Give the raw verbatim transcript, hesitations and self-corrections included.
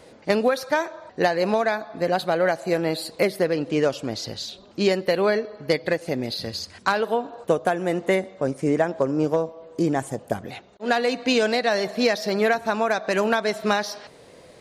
En Huesca, la demora de las valoraciones es de veintidós meses y en Teruel de trece meses, algo totalmente, coincidirán conmigo, inaceptable. Una ley pionera, decía, señora Zamora, pero una vez más